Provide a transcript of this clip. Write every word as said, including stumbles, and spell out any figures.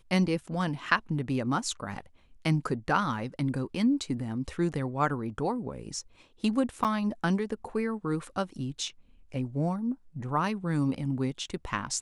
And if one happened to be a muskrat and could dive and go into them through their watery doorways, he would find under the queer roof of each a warm, dry room in which to pass